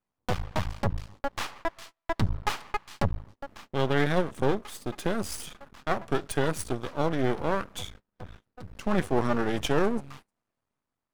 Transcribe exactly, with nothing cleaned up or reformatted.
Well, there you have it, folks. The test, output test of the Audio Art twenty-four hundred H O.